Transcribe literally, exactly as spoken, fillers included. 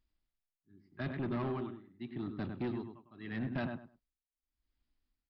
الاكل ده هو اللي بيديك التركيز والطاقه دي، لان انت